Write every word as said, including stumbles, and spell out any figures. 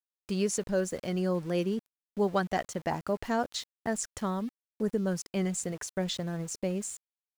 Do you suppose that any old lady will want that tobacco pouch?" asked Tom, with the most innocent expression on his face.